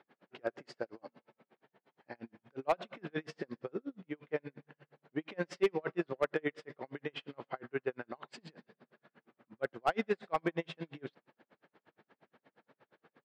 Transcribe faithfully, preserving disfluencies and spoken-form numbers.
Jati Sarvam. And the logic is very simple. You can, we can say what is water? It's a combination of hydrogen and oxygen. But why this combination gives